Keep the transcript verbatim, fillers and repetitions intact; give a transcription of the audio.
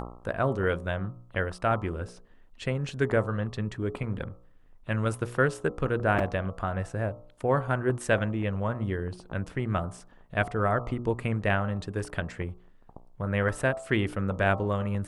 The elder of them, Aristobulus, changed the government into a kingdom, and was the first that put a diadem upon his head. Four hundred seventy and one years and three months after our people came down into this country, when they were set free from the Babylonian